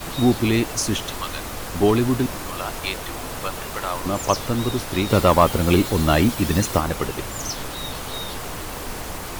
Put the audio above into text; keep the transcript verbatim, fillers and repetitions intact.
വൂപ്പിലെ സൃഷ്ടിമകൻ ബോളിവുഡിൽ നിന്നുള്ള ഏറ്റവും ബന്ധപ്പെടാവുന്ന പത്തൊൻപത് സ്ത്രീ കഥാപാത്രങ്ങളിൽ ഒന്നായി ഇതിനെ സ്ഥാനപ്പെടുത്തി.